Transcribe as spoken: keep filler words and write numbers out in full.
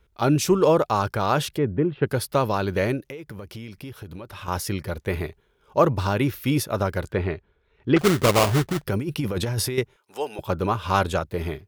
انشول اور آکاش کے دل شکستہ والدین ایک وکیل کی خدمت حاصل کرتے ہیں اور بھاری فیس ادا کرتے ہیں، لیکن گواہوں کی کمی کی وجہ سے وہ مقدمہ ہار جاتے ہیں۔